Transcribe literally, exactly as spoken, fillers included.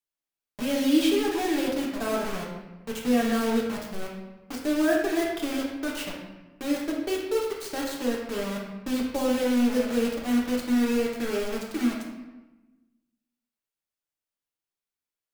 The unleashing of her native government, which we are now witnessing, is the work of that king of Prussia, who is the faithful successor of him who Napoleon the Great Empress Maria Theresa was to meet.